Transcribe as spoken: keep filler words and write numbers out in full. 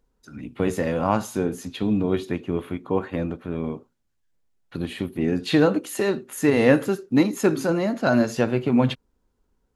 Pois é, nossa, eu senti um nojo daquilo, eu fui correndo pro, pro chuveiro. Tirando que você, você entra, nem você não precisa nem entrar, né? Você já vê que um monte